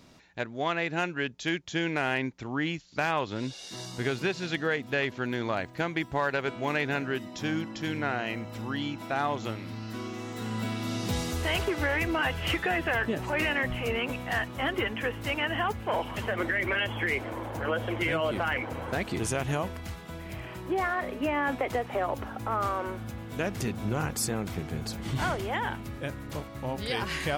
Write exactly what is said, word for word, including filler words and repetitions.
at one eight hundred two two nine three thousand, because this is a great day for new life. Come be part of it, one eight hundred two two nine three thousand. Thank you very much. You guys are yes. quite entertaining and interesting and helpful. Just have a great ministry. I listen to you Thank all you. the time. Thank you. Does that help? Yeah, yeah, that does help. Um, that did not sound convincing. Oh, yeah. Uh, oh, okay. Yeah.